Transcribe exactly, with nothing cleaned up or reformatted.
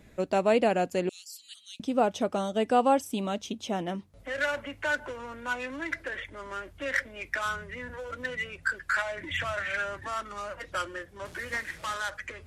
Ռոտավայր արածելու ասում է համայնքի վարչական ղեկավար Սիմա Չիչյանը։ Հեռադիտակով նայում ենք, տեսնում ենք տեխնիկան, զինվորների քայլ շարժ բանը, հետա մեզ մոտ իրենց պալատք է